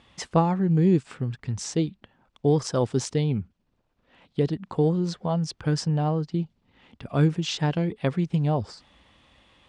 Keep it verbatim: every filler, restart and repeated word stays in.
is far removed from conceit or self-esteem, yet it causes one's personality to overshadow everything else.